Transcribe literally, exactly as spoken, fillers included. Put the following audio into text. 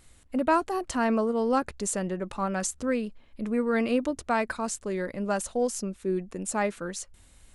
And about that time a little luck descended upon us three, and we were enabled to buy costlier and less wholesome food than Cypher's.